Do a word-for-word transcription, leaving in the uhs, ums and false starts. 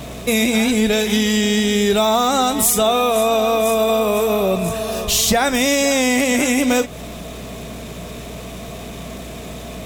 امیر ایران سان شمیم